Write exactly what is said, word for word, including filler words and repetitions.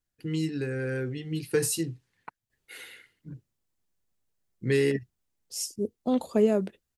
mille, euh, huit mille facile. Mais C'est incroyable.